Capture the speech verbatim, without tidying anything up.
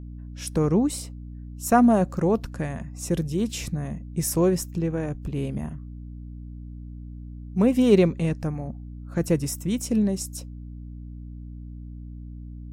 что Русь – самое кроткое, сердечное и совестливое племя. Мы верим этому, хотя действительность